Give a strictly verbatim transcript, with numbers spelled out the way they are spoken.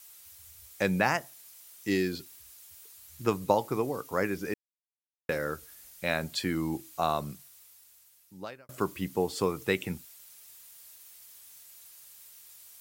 And that is the bulk of the work, right? Is it there and to um, light up for people so that they can